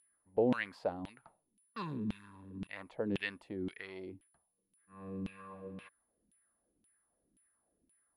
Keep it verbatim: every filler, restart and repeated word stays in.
boring sound and turn it into a